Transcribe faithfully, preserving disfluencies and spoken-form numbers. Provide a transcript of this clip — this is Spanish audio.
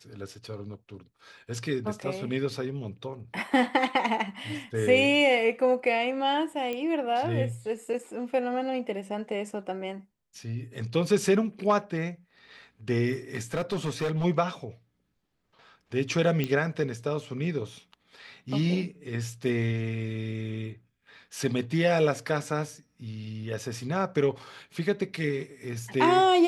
el acechador nocturno. Es que en Ok. Estados Unidos hay un montón. Sí, Este, eh, como que hay más ahí, ¿verdad? sí, Es, es, es un fenómeno interesante eso también. sí. Entonces era un cuate de estrato social muy bajo. De hecho, era migrante en Estados Unidos. Ok. Y este se metía a las casas y asesinaba. Pero fíjate que este, Ah,